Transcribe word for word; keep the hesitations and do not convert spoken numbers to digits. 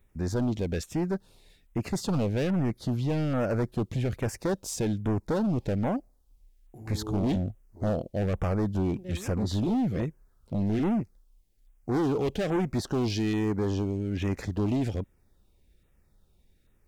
des Amis de la Bastide, et Christian Lavergne qui vient avec plusieurs casquettes, celle d'auteur notamment, puisqu'on oui. on, on va parler de, du oui. Salon du Livre. Oui. Oui. oui, auteur, oui, puisque j'ai, ben, je, j'ai écrit deux livres.